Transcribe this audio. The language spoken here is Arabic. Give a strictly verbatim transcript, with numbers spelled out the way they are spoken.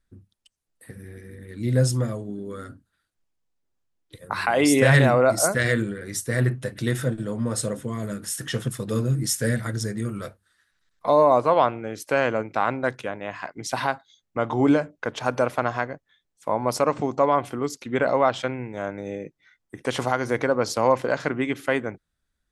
آه، ليه لازمة أو يعني حقيقي يعني او يستاهل لا؟ يستاهل يستاهل التكلفة اللي هم صرفوها على استكشاف الفضاء ده، يستاهل حاجة زي دي ولا لأ؟ اه طبعا يستاهل. انت عندك يعني ح- مساحة مجهولة كانش حد يعرف عنها حاجة، فهم صرفوا طبعا فلوس كبيرة قوي عشان يعني يكتشفوا حاجة زي كده، بس هو في الآخر بيجي بفايدة.